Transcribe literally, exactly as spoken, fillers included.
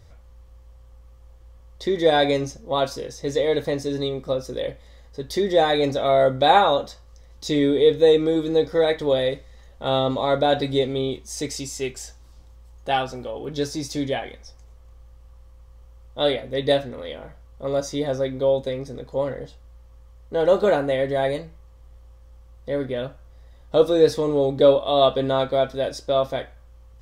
Two dragons, watch this. His air defense isn't even close to there. So two dragons are about to, if they move in the correct way, um, are about to get me sixty-six thousand gold with just these two dragons. Oh yeah, they definitely are. Unless he has like gold things in the corners. No, don't go down there, dragon. There we go. Hopefully this one will go up and not go after that spell fact